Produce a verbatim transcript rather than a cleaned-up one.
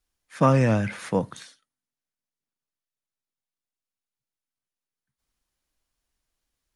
فايرفوكس.